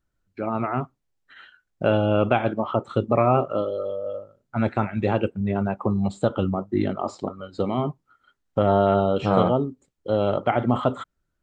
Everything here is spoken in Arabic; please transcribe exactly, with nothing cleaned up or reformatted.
جامعة. آه، بعد ما أخذت خبرة، آه، أنا كان عندي هدف إني أنا أكون مستقل ماديا أصلا من زمان. اه. فاشتغلت. آه، بعد ما أخذت